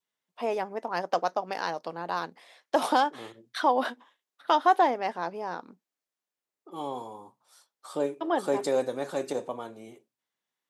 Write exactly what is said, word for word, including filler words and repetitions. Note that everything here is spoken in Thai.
พยายามไม่ต้องอาย แต่ว่าต้องไม่อายหรอก ต้องหน้าด้าน แต่ว่า อืม เขา เขาเข้าใจไหมคะพี่อาร์ม? อ้อ เคย ก็เหมือเนแบบ คยเจอ แต่ไม่เคยเจอประมาณนี้